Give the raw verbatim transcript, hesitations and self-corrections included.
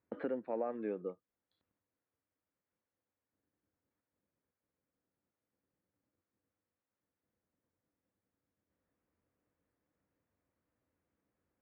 yatırım falan diyordu.